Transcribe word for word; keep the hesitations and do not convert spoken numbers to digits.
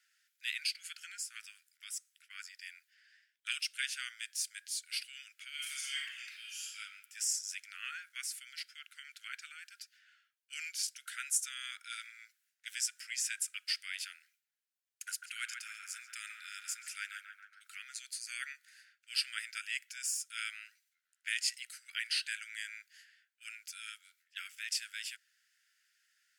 eine Endstufe drin ist, also was quasi den Lautsprecher mit, mit Strom und Power versorgt und auch ähm, das Signal, was vom Mischpult kommt, weiterleitet. Und du kannst da ähm, gewisse Presets abspeichern. Das bedeutet, da sind dann, äh, das sind kleine Programme sozusagen, wo schon mal hinterlegt ist, ähm, welche E Q-Einstellungen und äh, ja, welche, welche